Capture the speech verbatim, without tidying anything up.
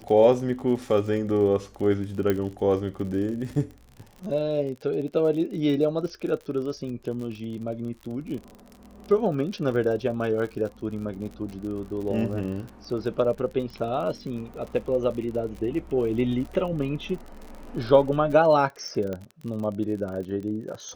cósmico fazendo as coisas de dragão cósmico dele. É, então ele tava ali, e ele é uma das criaturas, assim, em termos de magnitude, provavelmente, na verdade, é a maior criatura em magnitude do, do LoL, uhum. né? Se você parar pra pensar, assim, até pelas habilidades dele, pô, ele literalmente joga uma galáxia numa habilidade, ele